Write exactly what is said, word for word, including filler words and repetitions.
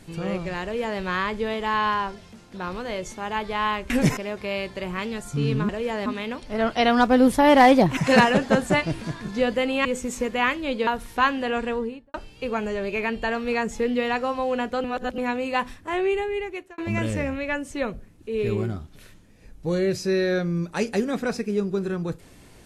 Hombre, claro, y además yo era... Vamos, de eso ahora ya creo que tres años, sí, uh-huh. más, ya de más o menos. Era, era una pelusa, era ella. Claro, entonces yo tenía diecisiete años y yo era fan de Los Rebujitos. Y cuando yo vi que cantaron mi canción, yo era como una tonta de mis amigas. Ay, mira, mira, que esta es mi canción, es mi canción. Y... Qué bueno. Pues eh, hay, hay una frase que yo encuentro en vuestra...